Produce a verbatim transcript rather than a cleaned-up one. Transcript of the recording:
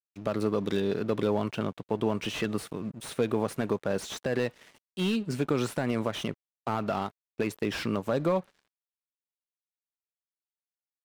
bardzo dobry, dobre łącze, no to podłączyć się do sw- swojego własnego P S cztery i z wykorzystaniem właśnie pada PlayStationowego